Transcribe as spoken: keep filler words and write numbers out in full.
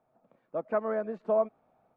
They'll come around this time.